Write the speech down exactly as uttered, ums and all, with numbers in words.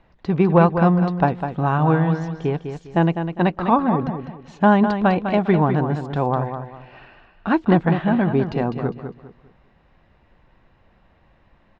to be welcomed by flowers, gifts, and a, and a card signed by everyone in the store. I've never had a retail group.